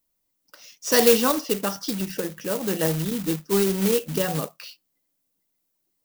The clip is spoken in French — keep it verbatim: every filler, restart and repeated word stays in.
Sa légende fait partie du folklore de la ville de Pohémé-Gamok.